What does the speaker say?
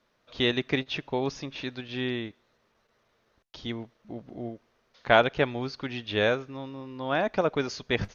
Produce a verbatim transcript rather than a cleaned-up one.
que ele criticou o sentido de que o, o, o cara que é músico de jazz não, não não é aquela coisa super